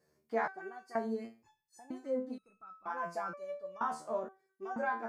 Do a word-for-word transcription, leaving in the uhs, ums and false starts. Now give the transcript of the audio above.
क्या करना चाहिए? शनिदेव की कृपा पाना चाहते हैं तो मांस और मदिरा का